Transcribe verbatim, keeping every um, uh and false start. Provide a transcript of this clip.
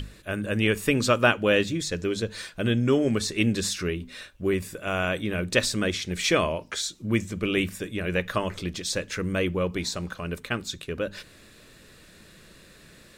And, and you know, things like that, where, as you said, there was a, an enormous industry with, uh, you know, decimation of sharks with the belief that, you know, their cartilage, et cetera, may well be some kind of cancer cure. But